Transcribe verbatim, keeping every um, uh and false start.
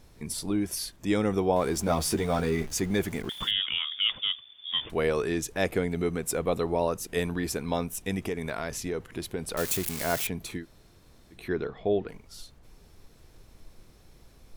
in sleuths. The owner of the wallet is now sitting on a significant whale is echoing the movements of other wallets in recent months, indicating that I C O participants are taking action to secure their holdings.